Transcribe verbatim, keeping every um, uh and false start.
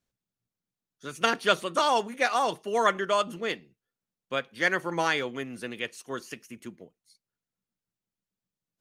So it's not just, oh, we got, oh, four underdogs win. But Jennifer Maia wins and it gets scores sixty-two points.